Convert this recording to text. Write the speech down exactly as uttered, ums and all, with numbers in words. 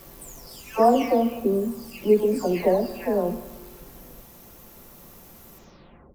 John fourteen, reading from verse twelve.